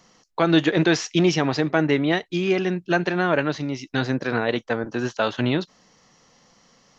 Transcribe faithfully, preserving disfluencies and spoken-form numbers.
Cuando yo, entonces iniciamos en pandemia y el en- la entrenadora nos, inici- nos entrenaba directamente desde Estados Unidos.